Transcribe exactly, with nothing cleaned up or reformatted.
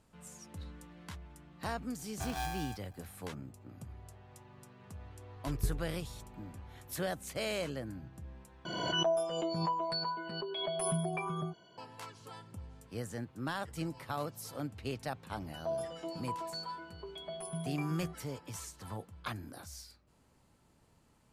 Haben Sie sich wiedergefunden, um zu berichten, zu erzählen. Hier sind Martin Kautz und Peter Pangerl mit Die Mitte ist woanders.